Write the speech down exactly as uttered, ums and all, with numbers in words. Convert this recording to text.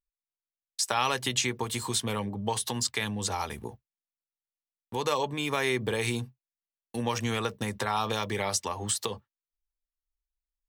Stále tečie potichu smerom k Bostonskému zálivu. Voda obmýva jej brehy, umožňuje letnej tráve, aby rástla husto